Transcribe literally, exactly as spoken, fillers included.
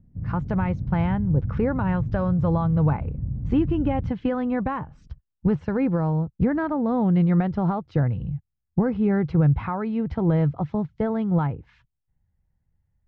Customized plan with clear milestones along the way, so you can get to feeling your best. With Cerebral, you're not alone in your mental health journey. We're here to empower you to live a fulfilling life.